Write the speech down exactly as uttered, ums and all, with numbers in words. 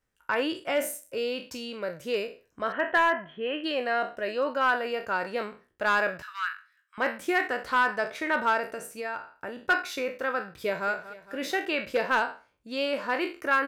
I S A T मध्ये महता ध्येयेन प्रयोगालयकार्यं प्रारब्धवान्। मध्य तथा दक्षिणभारतस्य अल्पक्षेत्रवद्भ्यः कृषकेभ्यः ये हरितक्रान्ति